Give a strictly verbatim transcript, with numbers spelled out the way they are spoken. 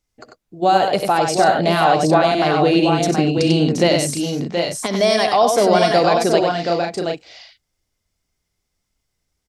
what if I start now? Like, why am I waiting to be deemed this? Deemed this? And then I also want to go back to like, want to go back to like,